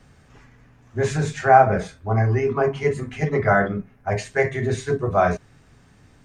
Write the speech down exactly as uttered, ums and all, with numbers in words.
Missus Travis, when I leave my kids in kindergarten, I expect you to supervise.